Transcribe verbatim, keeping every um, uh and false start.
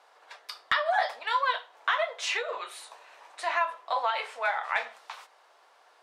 I would. You know what? I didn't choose to have a life where I